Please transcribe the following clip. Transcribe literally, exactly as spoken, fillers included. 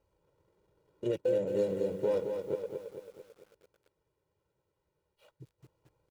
Yeah, yeah, yeah, yeah. But